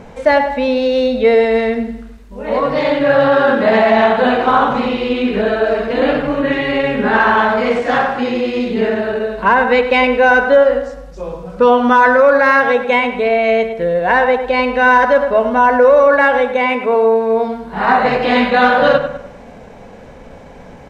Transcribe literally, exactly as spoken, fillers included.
sa fille. Où était le maire de grande ville que voulut marier sa fille avec un gars de pour Malo la réguinguette, avec un gars de pour Malo la réguingo, avec un gars de